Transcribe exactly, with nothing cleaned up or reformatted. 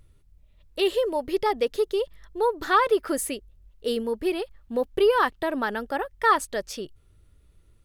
ଏହି ମୁଭିଟା ଦେଖିକି ମୁଁ ଭାରି ଖୁସି । ଏଇ ମୁଭିରେ ମୋ' ପ୍ରିୟ ଆକ୍ଟରମାନଙ୍କର କାଷ୍ଟ୍ ଅଛି ।